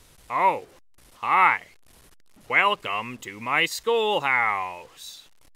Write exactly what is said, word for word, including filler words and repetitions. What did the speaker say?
Oh, hi. Welcome to my schoolhouse.